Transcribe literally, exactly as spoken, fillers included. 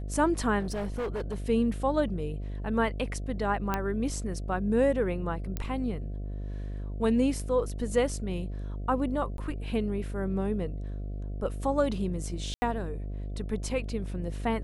Sometimes I thought that the fiend followed me and might expedite my remissness by murdering my companion. When these thoughts possessed me, I would not quit Henry for a moment, but followed him as his shadow, to protect him from the fancy